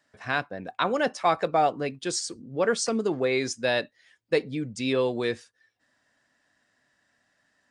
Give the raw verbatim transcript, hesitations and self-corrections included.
happened. I want to talk about like just what are some of the ways that that you deal with